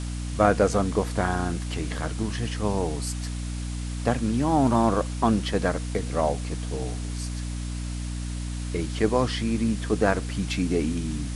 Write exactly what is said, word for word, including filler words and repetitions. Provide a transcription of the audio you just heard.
بعد از آن گفتند که ای خرگوش چست، در میان آر آنچه در ادراک توست. ای که با شیری تو در پیچیده ای،